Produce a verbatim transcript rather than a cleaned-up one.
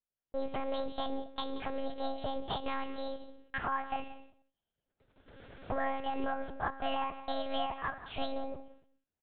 Information and communication technology courses were the most popular area of training.